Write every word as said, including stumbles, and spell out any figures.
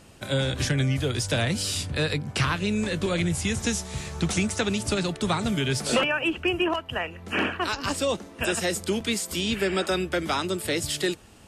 Äh, schönen Niederösterreich. Äh, Karin, du organisierst es. Du klingst aber nicht so, als ob du wandern würdest. Naja, ich bin die Hotline. Ah, ach so, das heißt, du bist die, wenn man dann beim Wandern feststellt,